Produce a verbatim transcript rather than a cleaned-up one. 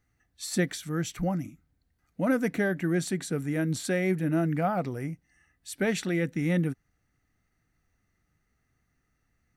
six, verse twenty. One of the characteristics of the unsaved and ungodly, especially at the end of